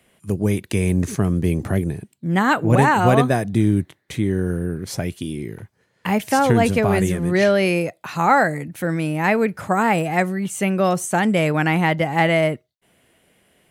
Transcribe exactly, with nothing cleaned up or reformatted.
the weight gained from being pregnant? Not what well. Did, what did that do to your psyche? Or I felt like it was image? really hard for me. I would cry every single Sunday when I had to edit